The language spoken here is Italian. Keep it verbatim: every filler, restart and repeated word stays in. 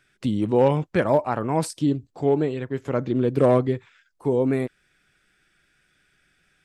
però Aronofsky, come il Requiem for a Dream, le droghe, come